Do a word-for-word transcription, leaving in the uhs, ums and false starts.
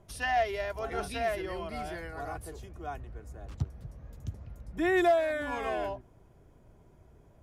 sei, eh, voglio sei ora. Eh. quarantacinque anni per Sergio. Dile!